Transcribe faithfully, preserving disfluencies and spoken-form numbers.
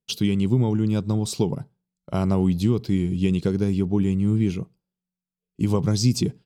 что я не вымолвлю ни одного слова, а она уйдет, и я никогда ее более не увижу. И вообразите,